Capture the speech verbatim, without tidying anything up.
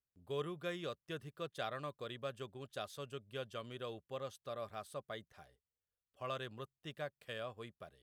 ଗୋରୁଗାଈ ଅତ୍ୟଧିକ ଚାରଣ କରିବା ଯୋଗୁଁ ଚାଷଯୋଗ୍ୟ ଜମିର ଉପର ସ୍ତର ହ୍ରାସ ପାଇଥାଏ, ଫଳରେ ମୃତ୍ତିକା କ୍ଷୟ ହୋଇପାରେ ।